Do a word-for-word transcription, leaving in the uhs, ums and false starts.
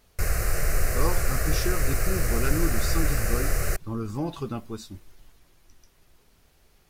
Or, un pêcheur découvre l'anneau de Saint-Guirgol dans le ventre d'un poisson.